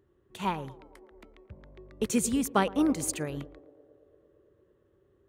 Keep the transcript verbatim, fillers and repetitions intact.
K. It is used by industry.